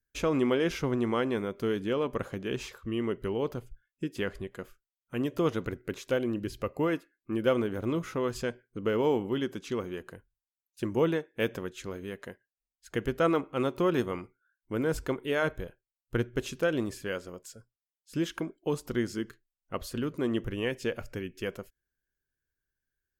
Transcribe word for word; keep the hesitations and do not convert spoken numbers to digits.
обращал ни малейшего внимания на то и дело проходящих мимо пилотов и техников. Они тоже предпочитали не беспокоить недавно вернувшегося с боевого вылета человека. Тем более этого человека. С капитаном Анатольевым в эн эсском ИАПе предпочитали не связываться. Слишком острый язык, абсолютное непринятие авторитетов.